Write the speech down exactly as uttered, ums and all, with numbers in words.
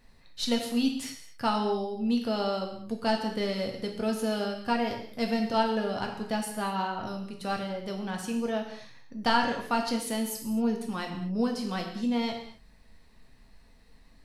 șlefuit ca o mică bucată de, de proză care eventual ar putea sta în picioare de una singură, dar face sens mult mai mult și mai bine